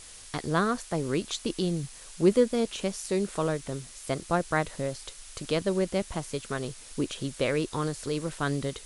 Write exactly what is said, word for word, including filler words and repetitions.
At last they reached the inn, whither their chests soon followed them, sent by Bradhurst, together with their passage money, which he very honestly refunded.